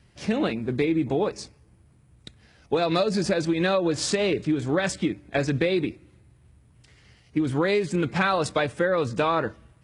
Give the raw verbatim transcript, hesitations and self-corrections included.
killing the baby boys. Well, Moses, as we know, was saved. He was rescued as a baby. He was raised in the palace by Pharaoh's daughter.